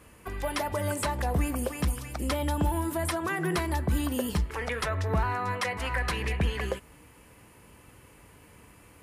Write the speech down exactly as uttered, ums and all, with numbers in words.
Ponda bolenza kawili ndeno mumve so mwandu nena pili undiva kuwawa ngatika pili pili